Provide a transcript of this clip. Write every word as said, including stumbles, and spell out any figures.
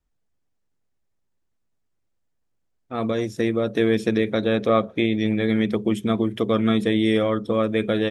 हाँ भाई, सही बात है। वैसे देखा जाए तो आपकी जिंदगी में तो कुछ ना कुछ तो करना ही चाहिए, और तो और देखा जाए